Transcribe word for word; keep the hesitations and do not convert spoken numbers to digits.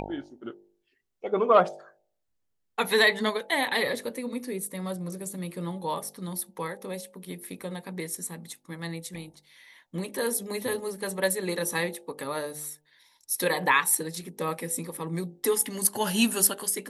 isso, entendeu? Só que eu não gosto. Apesar de não... É, acho que eu tenho muito isso. Tem umas músicas também que eu não gosto, não suporto, mas, tipo, que ficam na cabeça, sabe? Tipo, permanentemente. Muitas, muitas músicas brasileiras, sabe? Tipo, aquelas estouradaças do TikTok, assim, que eu falo, meu Deus, que música horrível, só que eu sei que